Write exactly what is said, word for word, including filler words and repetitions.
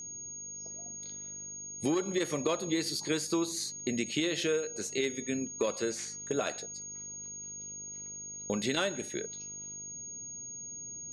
wurden wir von Gott und Jesus Christus in die Kirche des ewigen Gottes geleitet und hineingeführt.